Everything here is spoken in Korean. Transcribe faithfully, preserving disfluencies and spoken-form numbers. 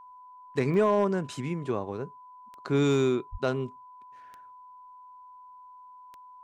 냉면은 비빔 좋아하거든? 그, 난